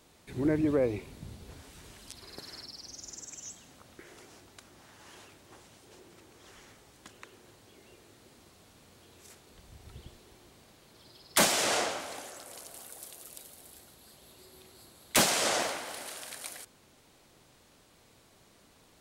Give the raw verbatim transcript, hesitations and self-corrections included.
Whenever you're ready.